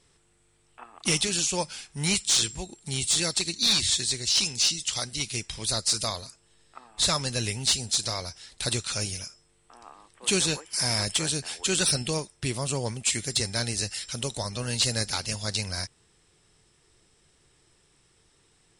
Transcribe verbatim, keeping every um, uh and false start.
也就是说，你只不你只要这个意识、这个信息传递给菩萨知道了，上面的灵性知道了，它就可以了。就是哎、呃，就是就是很多，比方说我们举个简单例子，很多广东人现在打电话进来，